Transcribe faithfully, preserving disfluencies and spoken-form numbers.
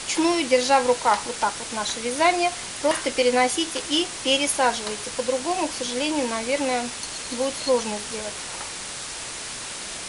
Вручную, держа в руках вот так вот наше вязание, просто переносите и пересаживайте. По-другому, к сожалению, наверное, будет сложно сделать.